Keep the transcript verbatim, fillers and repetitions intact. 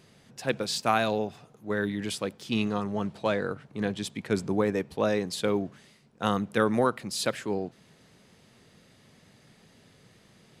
type of style where you're just like keying on one player, you know, just because of the way they play. And so um, they're more conceptual